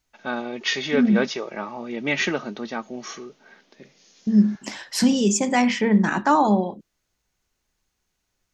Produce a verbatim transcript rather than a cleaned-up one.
呃，持续了比较久，嗯、然后也面试了很多家公司。对，嗯，所以现在是拿到